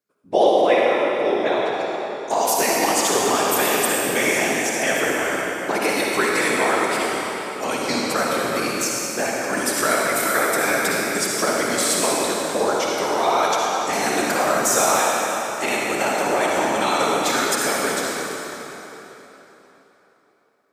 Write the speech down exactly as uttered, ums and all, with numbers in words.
Ball player pulled out. Allstate wants to remind fans that mayhem is everywhere, like at your pregame barbecue. While you prep your meats, that grease trap you forgot to empty is prepping to smoke your porch, garage, and the car inside. And without the right home and auto insurance coverage,